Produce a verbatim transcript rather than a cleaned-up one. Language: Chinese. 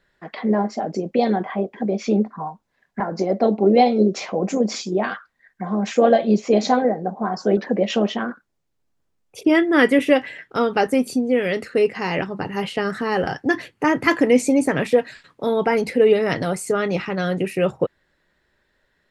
看到小杰变了，他也特别心疼，小杰都不愿意求助齐亚，然后说了一些伤人的话，所以特别受伤。天哪，就是嗯，把最亲近的人推开，然后把他伤害了。那他他肯定心里想的是，嗯，我把你推得远远的，我希望你还能就是回。